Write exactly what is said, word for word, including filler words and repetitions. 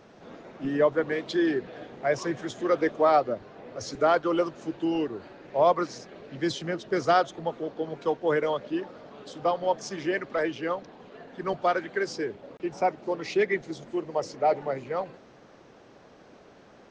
E, obviamente, essa infraestrutura adequada, a cidade olhando para o futuro, obras, investimentos pesados como, como que ocorrerão aqui, isso dá um oxigênio para a região que não para de crescer. A gente sabe que quando chega a infraestrutura numa cidade, numa região,